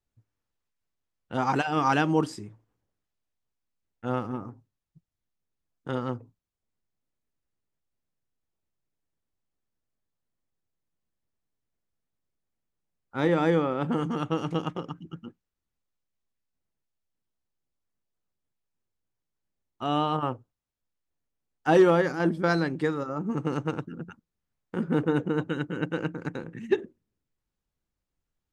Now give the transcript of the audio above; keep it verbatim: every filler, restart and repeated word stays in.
آه، علاء علاء مرسي. اه اه اه اه ايوه ايوه. اه ايوه ايوه قال فعلا كده.